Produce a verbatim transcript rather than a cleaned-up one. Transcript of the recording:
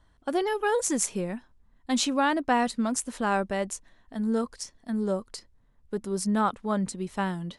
Are there no roses here? And she ran about amongst the flower beds, and looked and looked, but there was not one to be found.